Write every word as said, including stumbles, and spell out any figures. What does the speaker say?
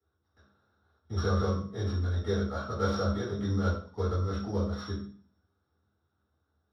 niin se on, se on ensimmäinen kerta. No tässä on tietenkin, mä koitan myös kuvata sit